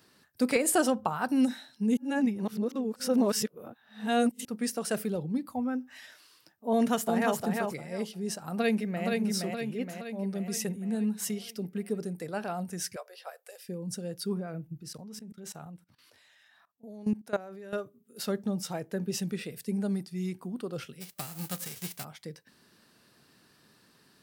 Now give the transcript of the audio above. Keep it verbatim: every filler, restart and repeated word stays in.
Du kennst also Baden nicht nur du, du bist auch sehr viel herumgekommen und hast und daher hast auch den Vergleich, wie es anderen Gemeinden, Gemeinden geht. Gemeinden, und ein bisschen Gemeinden, Innensicht und Blick über den Tellerrand ist, glaube ich, heute für unsere Zuhörenden besonders interessant. Und äh, wir sollten uns heute ein bisschen beschäftigen damit, wie gut oder schlecht Baden tatsächlich dasteht.